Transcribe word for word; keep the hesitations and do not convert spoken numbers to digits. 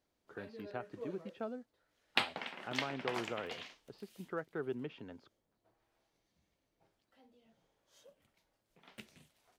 currencies have to do with each other? Hi, I'm Ryan Del Rosario, Assistant Director of Admission and